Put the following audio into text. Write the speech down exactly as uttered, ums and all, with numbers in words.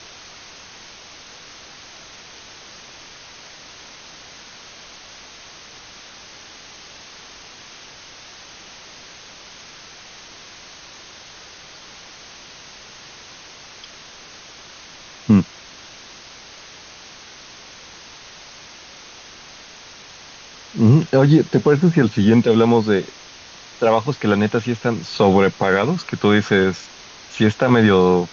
Mm. Mm, Oye, ¿te parece si al siguiente hablamos de trabajos que la neta sí están sobrepagados? Que tú dices, sí está medio